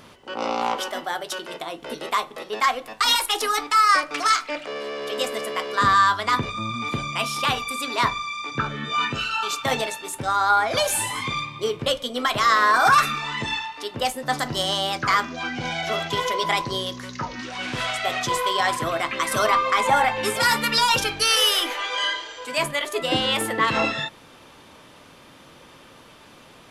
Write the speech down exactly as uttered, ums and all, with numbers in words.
Что бабочки летают, летают, летают, а я скачу вот так, два. Чудесно, что так плавно вращается земля. И что не расплескались ни реки, ни моря. Ох! Чудесно то, что где-то журчит, шумит родник. Спят чистые озера, озера, озера, и звезды блещут в них. Чудесно, расчудесно.